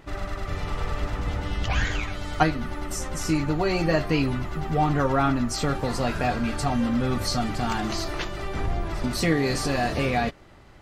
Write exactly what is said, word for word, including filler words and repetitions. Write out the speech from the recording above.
I see the way that they wander around in circles like that when you tell them to move sometimes. Some serious uh, A I